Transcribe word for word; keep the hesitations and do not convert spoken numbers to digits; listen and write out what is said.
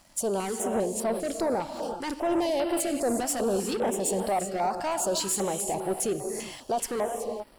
Să înalți vânt sau furtună. Dar culmea e că se întâmplă să nu-i vină să se întoarcă acasă și să mai stea puțin. L-ați cunoscut?